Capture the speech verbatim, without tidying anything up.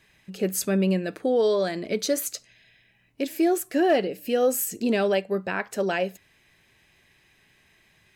kids swimming in the pool. And it just, it feels good. It feels, you know, like we're back to life.